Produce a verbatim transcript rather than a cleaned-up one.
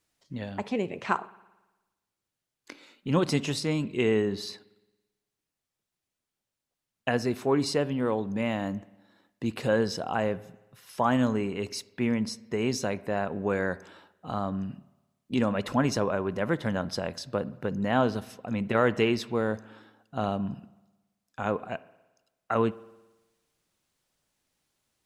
Yeah. I can't even count. You know what's interesting is, as a forty-seven-year-old man, because I have finally experienced days like that where, um, you know, in my twenties, I, I would never turn down sex. But but now, as a, I mean, there are days where um, I, I I would